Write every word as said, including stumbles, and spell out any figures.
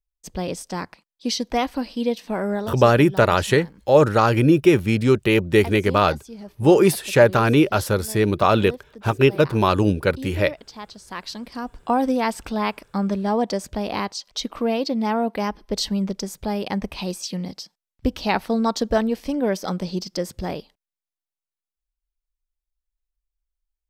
display is stuck. You should therefore heat it for a relatively अखबारी तराशे और रागिनी के video tape देखने के बाद वो इस शैतानी असर से मुताल्लिक़ हकीकत मालूम करती है। Attach a suction cup or the S-clack on the lower display edge to create a narrow gap between the display and the case unit. Be careful not to burn your fingers on the heated display.